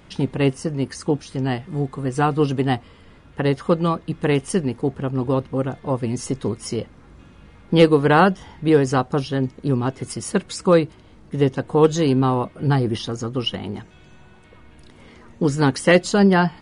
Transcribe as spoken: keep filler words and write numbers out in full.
Predsjednik Skupštine Vukove zadužbine, prethodno i predsjednik upravnog odbora ove institucije. Njegov rad bio je zapažen i u Matici Srpskoj, gdje je također imao najviša zaduženja. U znak sećanja